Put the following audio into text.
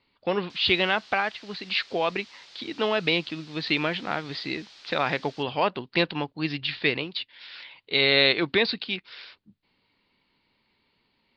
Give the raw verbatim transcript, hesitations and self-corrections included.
Quando chega na prática, você descobre que não é bem aquilo que você imaginava. Você, sei lá, recalcula a rota ou tenta uma coisa diferente. É, eu penso que